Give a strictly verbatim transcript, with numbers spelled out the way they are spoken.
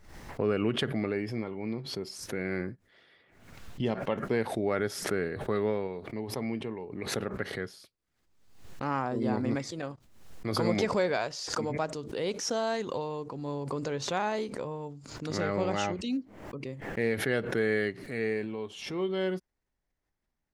o de lucha, como le dicen algunos, este, y aparte de jugar este juego, me gustan mucho lo, los R P Gs. Ah, ya, no, me imagino. No sé ¿Cómo qué juegas? ¿Como Path of Exile o como Counter-Strike o no sé, no, juegas no. shooting? ¿O qué? Eh, fíjate, eh, los shooters